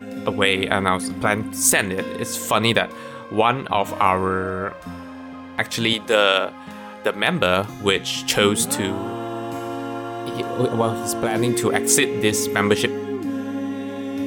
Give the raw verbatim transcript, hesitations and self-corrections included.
away, and I was planning to send it. It's funny that one of our, actually the the member which chose to, he, well, he's planning to exit this membership